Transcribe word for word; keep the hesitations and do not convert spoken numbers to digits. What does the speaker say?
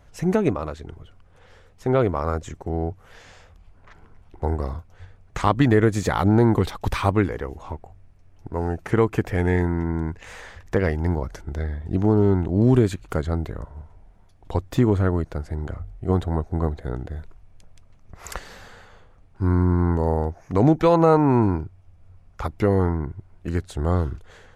생각이 많아지는 거죠. 생각이 많아지고 뭔가 답이 내려지지 않는 걸 자꾸 답을 내려고 하고 뭔가 그렇게 되는 때가 있는 것 같은데 이분은 우울해지기까지 한대요. 버티고 살고 있다는 생각, 이건 정말 공감이 되는데 음, 뭐 너무 뻔한 답변이겠지만